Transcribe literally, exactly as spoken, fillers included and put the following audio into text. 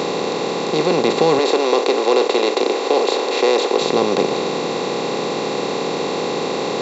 Even before recent market volatility, Ford's shares were slumping.